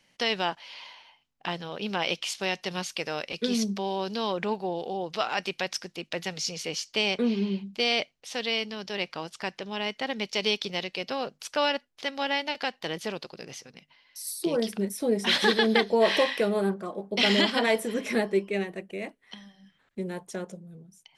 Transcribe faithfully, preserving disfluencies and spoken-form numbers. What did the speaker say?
例えば、あの、今、エキスポやってますけど、エキスうん、ポのロゴをバーっていっぱい作っていっぱい全部申請して、うん、うん。で、それのどれかを使ってもらえたらめっちゃ利益になるけど、使われてもらえなかったらゼロってことですよね。利益が。そうですね。そうです。自分でこう、特許のなんかお、お金を払い続けないといけないだけうんになっちゃうと思います。